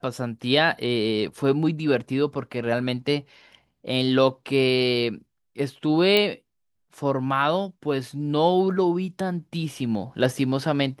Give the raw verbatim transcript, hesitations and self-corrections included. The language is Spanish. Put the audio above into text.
pasantía eh, fue muy divertido porque realmente en lo que estuve formado, pues no lo vi tantísimo, lastimosamente.